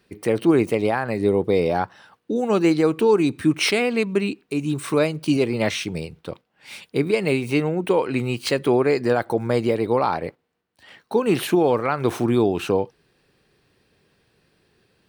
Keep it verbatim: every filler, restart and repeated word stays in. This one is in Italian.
letteratura italiana ed europea uno degli autori più celebri ed influenti del Rinascimento e viene ritenuto l'iniziatore della commedia regolare. Con il suo Orlando Furioso